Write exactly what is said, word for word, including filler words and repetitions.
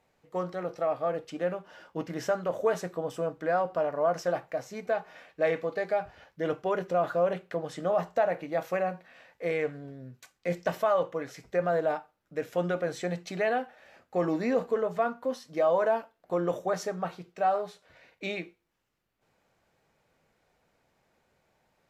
contra los trabajadores chilenos, utilizando jueces como sus empleados para robarse las casitas, la hipoteca de los pobres trabajadores, como si no bastara que ya fueran eh, estafados por el sistema de la, del Fondo de Pensiones chilena, coludidos con los bancos y ahora con los jueces, magistrados y